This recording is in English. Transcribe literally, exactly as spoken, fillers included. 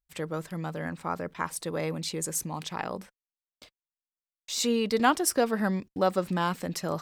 after both her mother and father passed away when she was a small child. She did not discover her love of math until